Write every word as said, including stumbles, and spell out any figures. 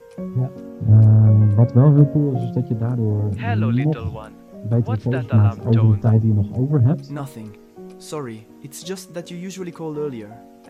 Ja, uh, wat wel heel cool is, is dat je daardoor Hello, little one. betere foto's maakt over de tijd die je nog over hebt. Nothing. Sorry, it's just that you usually call earlier.